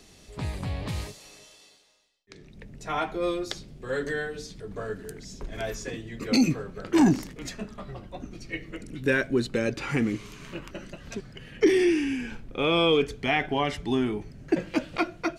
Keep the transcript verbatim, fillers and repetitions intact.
Tacos, burgers, or burgers? And I say you go for burgers. That was bad timing. Oh, it's Backwash Blue.